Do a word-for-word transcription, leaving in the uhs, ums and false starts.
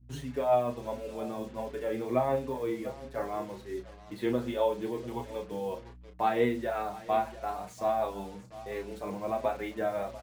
música, tomamos bueno, una botella de vino blanco y así charlamos. Y, y siempre así, oh, yo, yo cocino todo: paella, pasta, asado, eh, un salmón a la parrilla